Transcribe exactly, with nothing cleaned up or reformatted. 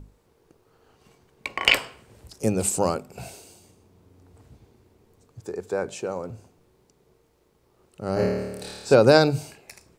in the front, if that's showing. All right, so then